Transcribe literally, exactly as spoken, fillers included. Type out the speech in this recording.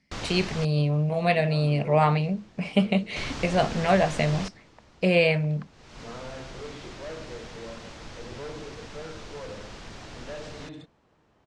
chip, ni un número, ni roaming. Eso no lo hacemos. Em,